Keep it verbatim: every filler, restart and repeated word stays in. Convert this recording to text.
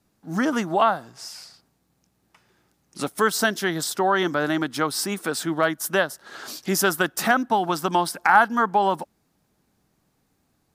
really was. There's a first century historian by the name of Josephus who writes this. He says, the temple was the most admirable of